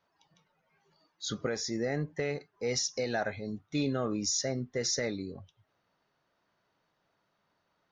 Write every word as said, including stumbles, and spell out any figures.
Su presidente es el argentino Vicente Celio.